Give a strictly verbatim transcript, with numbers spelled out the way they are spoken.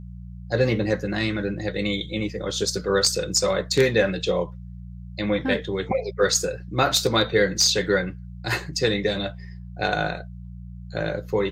I didn't even have the name. I didn't have any anything. I was just a barista. And so I turned down the job and went back to working as a barista, much to my parents' chagrin, turning down a, uh, a forty